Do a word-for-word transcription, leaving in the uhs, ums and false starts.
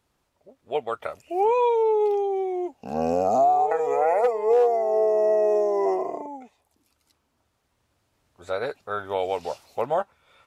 One more time. Woo! Was that it? Or you want one more? One more?